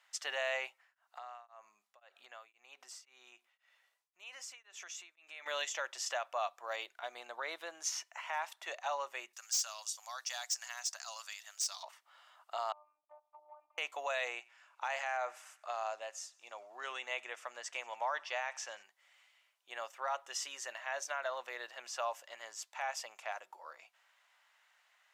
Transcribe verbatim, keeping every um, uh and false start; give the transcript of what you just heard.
today. Um, but, you know, you need to see need to see this receiving game really start to step up, right? I mean, the Ravens have to elevate themselves. Lamar Jackson has to elevate himself. Um, takeaway I have uh, that's, you know, really negative from this game, Lamar Jackson, you know, throughout the season has not elevated himself in his passing category.